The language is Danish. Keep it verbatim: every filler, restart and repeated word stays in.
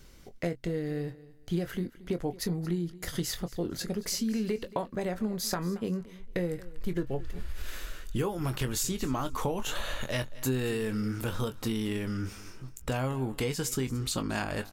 at øh, de her fly bliver brugt til mulige krigsforbrydelser. Kan du ikke sige lidt om, hvad det er for nogle sammenhæng, øh, de er blevet brugt i? Jo, man kan vel sige det meget kort, at øh, hvad hedder det, øh, der er jo Gazastriben, som er et